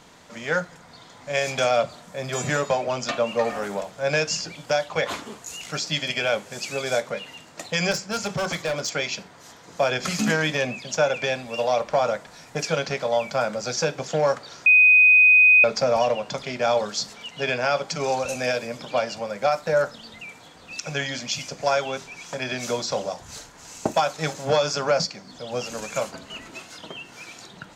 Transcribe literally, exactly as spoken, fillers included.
Every year, and uh, and you'll hear about ones that don't go very well, and it's that quick for Stevie to get out. It's really that quick. And this this is a perfect demonstration. But if he's buried in inside a bin with a lot of product, it's going to take a long time. As I said before, outside Ottawa, it took eight hours. They didn't have a tool, and they had to improvise when they got there. And they're using sheets of plywood, and it didn't go so well. But it was a rescue. It wasn't a recovery.